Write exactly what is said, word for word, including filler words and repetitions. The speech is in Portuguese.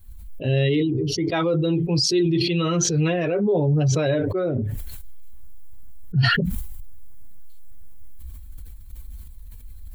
É, ele ficava dando conselho de finanças, né? Era bom nessa época.